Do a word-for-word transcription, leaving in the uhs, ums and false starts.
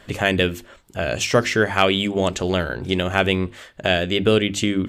to kind of uh, structure how you want to learn. You know, having uh, the ability to